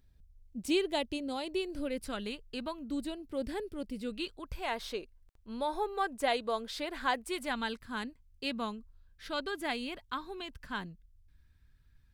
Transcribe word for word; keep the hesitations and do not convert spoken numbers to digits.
জিরগাটি নয় দিন ধরে চলে এবং দুজন প্রধান প্রতিযোগী উঠে আসে, মহম্মদজাই বংশের হাজ্জি জামাল খান এবং সদোজাইয়ের আহমেদ খান।